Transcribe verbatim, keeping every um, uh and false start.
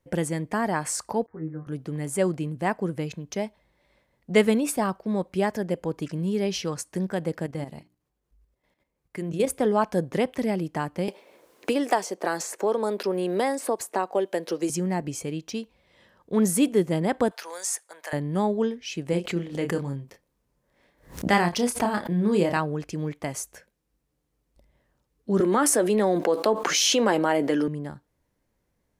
prezentarea scopurilor lui Dumnezeu din veacuri veșnice, devenise acum o piatră de potignire și o stâncă de cădere. Când este luată drept realitate, pilda se transformă într-un imens obstacol pentru viziunea bisericii, un zid de nepătruns între noul și vechiul legământ. Dar acesta nu era ultimul test. Urma să vină un potop și mai mare de lumină.